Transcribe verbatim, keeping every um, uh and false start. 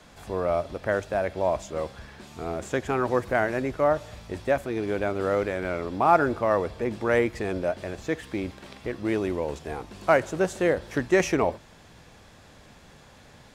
for uh, the parastatic loss. So uh, six hundred horsepower in any car is definitely going to go down the road, and in a modern car with big brakes and, uh, and a six-speed, it really rolls down. All right, so this here, traditional.